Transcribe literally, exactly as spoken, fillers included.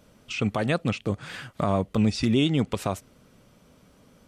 Совершенно понятно, что по населению, по составу